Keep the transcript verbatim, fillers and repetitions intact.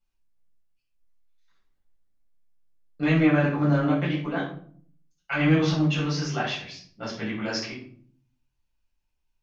Me, me, me recomendaron una película. A mí me gustan mucho los slashers, las películas que